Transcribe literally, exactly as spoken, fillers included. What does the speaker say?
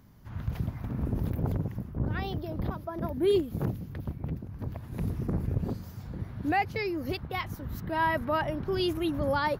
I ain't getting caught by no bees. Make sure you hit that subscribe button. Please leave a like.